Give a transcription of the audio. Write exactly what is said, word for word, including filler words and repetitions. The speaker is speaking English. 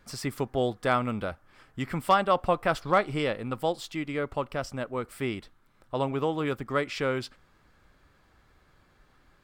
to see football down under. You can find our podcast right here in the Vault Studio Podcast Network feed, along with all the other great shows